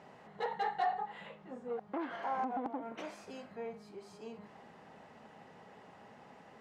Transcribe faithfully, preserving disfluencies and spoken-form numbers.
Kasi, um, your secrets, your secrets.